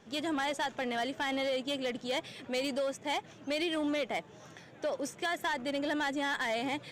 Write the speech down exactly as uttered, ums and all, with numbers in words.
ये जो हमारे साथ पढ़ने वाली फाइनल ईयर की एक लड़की है, मेरी दोस्त है, मेरी रूममेट है, तो उसका साथ देने के लिए हम आज यहाँ आए हैं।